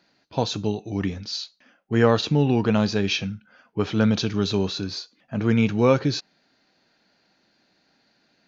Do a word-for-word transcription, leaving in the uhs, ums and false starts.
Possible audience. We are a small organization with limited resources, and we need workers